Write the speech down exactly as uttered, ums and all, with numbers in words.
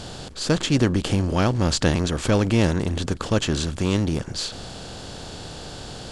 Such either became wild mustangs or fell again into the clutches of the Indians.